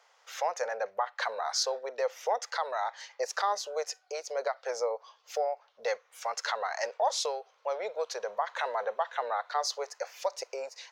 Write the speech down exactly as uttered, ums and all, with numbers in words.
front and then the back camera. So with the front camera, it comes with eight megapixel for the front camera, and also when we go to the back camera, the back camera comes with a forty-eight